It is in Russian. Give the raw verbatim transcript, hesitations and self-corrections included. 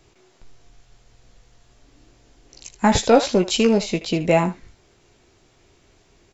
а что случилось у тебя